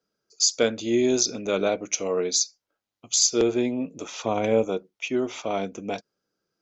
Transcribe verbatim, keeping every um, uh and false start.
spent years in their laboratories observing the fire that purified the metal.